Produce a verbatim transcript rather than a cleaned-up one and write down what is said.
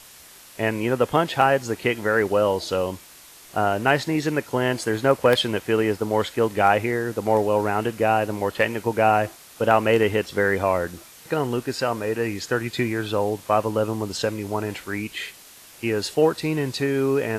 And, you know, the punch hides the kick very well, so uh, nice knees in the clinch. There's no question that Fili is the more skilled guy here, the more well-rounded guy, the more technical guy, but Almeida hits very hard. On Lucas Almeida, he's thirty-two years old, five eleven with a seventy-one inch reach. He is fourteen and two and